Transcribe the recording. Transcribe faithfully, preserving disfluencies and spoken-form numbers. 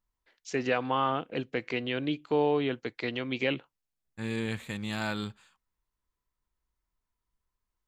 Se llama El Pequeño Nico y el Pequeño Miguel. Eh, genial.